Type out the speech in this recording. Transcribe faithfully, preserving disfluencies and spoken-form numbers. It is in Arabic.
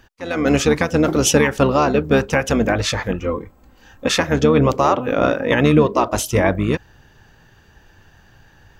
نتكلم أن شركات النقل السريع في الغالب تعتمد على الشحن الجوي. الشحن الجوي المطار يعني له طاقة استيعابية.